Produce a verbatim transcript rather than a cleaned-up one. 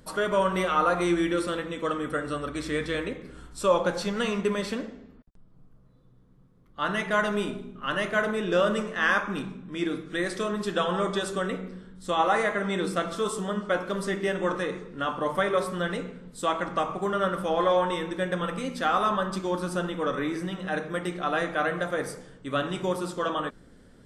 Subscribe అవ్వండి, అలాగే ఈ వీడియోస్ అన్నిటిని కూడా మీ ఫ్రెండ్స్ అందరికీ షేర్ చేయండి. సో ఒక చిన్న ఇంటిమేషన్, అన్అకాడమీ అన్అకాడమీ లెర్నింగ్ యాప్ని మీరు ప్లే స్టోర్ నుంచి డౌన్లోడ్ చేసుకోండి. సో అలాగే అక్కడ మీరు సెర్చ్లో సుమన్ పెద్కంశెట్టి అని కొడితే నా ప్రొఫైల్ వస్తుందండి. సో అక్కడ తప్పకుండా నన్ను ఫాలో అవ్వండి, ఎందుకంటే మనకి చాలా మంచి కోర్సెస్ అన్ని కూడా రీజనింగ్, అరిథమెటిక్, అలాగే కరెంట్ అఫైర్స్ ఇవన్నీ కోర్సెస్ కూడా మనకి